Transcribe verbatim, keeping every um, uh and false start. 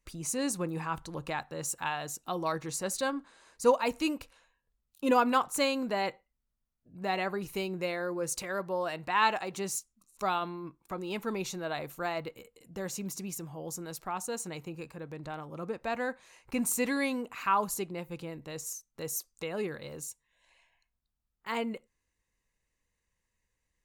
pieces when you have to look at this as a larger system. So I think, you know, I'm not saying that that everything there was terrible and bad. I just, from from the information that I've read, there seems to be some holes in this process, and I think it could have been done a little bit better, considering how significant this this failure is. And